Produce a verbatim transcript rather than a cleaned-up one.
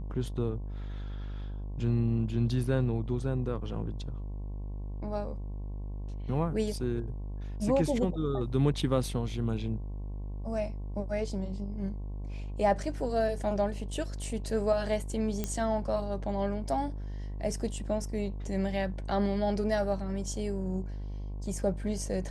plus de d'une d'une dizaine ou douzaine d'heures, j'ai envie de dire. Waouh. Ouais, Oui, c'est c'est beaucoup, question beaucoup. de de motivation, j'imagine. Ouais, ouais, j'imagine. Mmh. Et après pour, heu, enfin dans le futur, tu te vois rester musicien encore, heu, pendant longtemps? Est-ce que tu penses que tu aimerais à un moment donné avoir un métier où qui soit plus, heu,